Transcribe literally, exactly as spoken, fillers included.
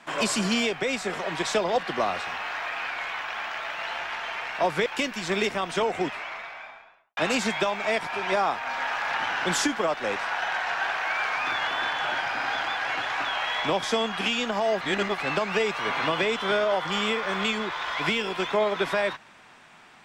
Is hij hier bezig om zichzelf op te blazen? Of kent hij zijn lichaam zo goed? En is het dan echt ja, een superatleet? Nog zo'n drieënhalf minuten en dan weten we het. Dan weten we of hier een nieuw wereldrecord op de vijf.